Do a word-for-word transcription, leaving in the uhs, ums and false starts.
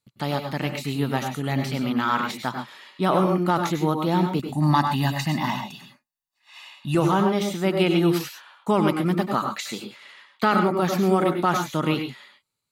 opettajattareksi Jyväskylän seminaarista ja on kaksivuotiaan pikku Matiaksen äiti. Johannes Vegelius, kolmekymmentäkaksi, tarmokas nuori pastori,